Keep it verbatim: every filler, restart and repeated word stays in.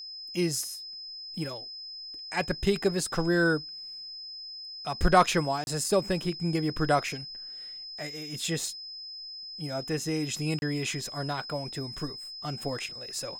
is, you know, at the peak of his career uh, production-wise. I still think he can give you production. It's just, you know, at this age, the injury issues are not going to improve, unfortunately. So